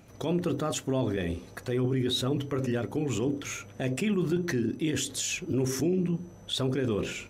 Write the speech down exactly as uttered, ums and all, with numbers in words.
Como tratados por alguém que tem a obrigação de partilhar com os outros aquilo de que estes, no fundo, são credores.